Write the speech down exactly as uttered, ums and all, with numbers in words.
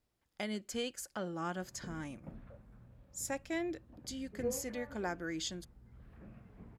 and it takes a lot of time. Second, do you consider collaborations?